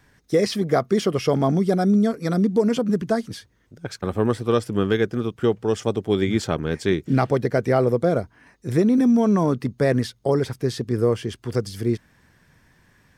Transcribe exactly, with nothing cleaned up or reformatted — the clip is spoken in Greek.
και έσφυγγα πίσω το σώμα μου για να μην, για να μην πονέσω από την επιτάχυνση. Εντάξει, αναφερόμαστε τώρα στη Μεβέ γιατί είναι το πιο πρόσφατο που οδηγήσαμε, έτσι. Να πω και κάτι άλλο εδώ πέρα. Δεν είναι μόνο ότι παίρνεις όλες αυτές τις επιδόσεις που θα τις βρεις